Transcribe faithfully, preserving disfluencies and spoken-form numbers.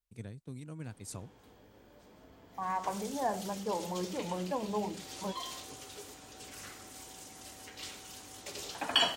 Cái đấy tôi nghĩ nó mới là cái xấu. À còn những người mà kiểu mới kiểu mới trồng nổi mới